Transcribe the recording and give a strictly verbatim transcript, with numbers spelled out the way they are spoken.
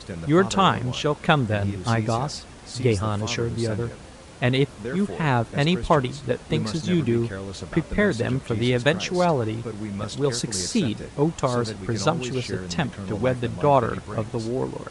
Your time shall come then, Aigos, Gehan assured the other. And if you have any party that thinks as you do, prepare them for the eventuality that will succeed Otar's presumptuous attempt to wed the daughter of the warlord.